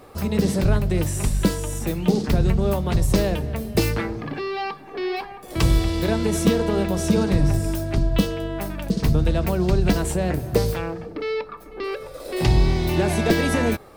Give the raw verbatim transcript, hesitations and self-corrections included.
Jinetes errantes en busca de un nuevo amanecer, gran desierto de emociones donde el amor vuelve a nacer. Las cicatrices del